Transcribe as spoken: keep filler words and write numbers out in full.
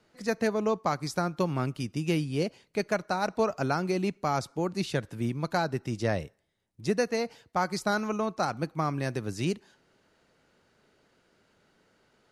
ਜਥੇ ਵੱਲੋਂ ਪਾਕਿਸਤਾਨ ਤੋਂ ਮੰਗ ਕੀਤੀ ਗਈ ਹੈ ਕਿ ਕਰਤਾਰਪੁਰ ਅਲਾਂਘੇ ਲਈ ਪਾਸਪੋਰਟ ਦੀ ਸ਼ਰਤ ਵੀ ਮੁਕਾ ਦਿੱਤੀ ਜਾਏ, ਜਿਹਦੇ ਤੇ ਪਾਕਿਸਤਾਨ ਵੱਲੋਂ ਧਾਰਮਿਕ ਮਾਮਲਿਆਂ ਦੇ ਵਜ਼ੀਰ